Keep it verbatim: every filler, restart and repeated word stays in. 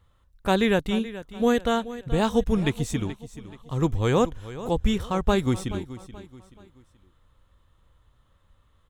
কালি ৰাতি মই এটা বেয়া সপোন দেখিছিলোঁ আৰু ভয়ত কঁপি সাৰ পাই গৈছিলোঁ।